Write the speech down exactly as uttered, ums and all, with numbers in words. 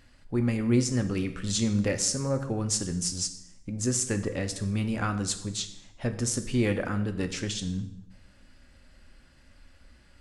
We may reasonably presume that similar coincidences existed as to many others which have disappeared under the attrition.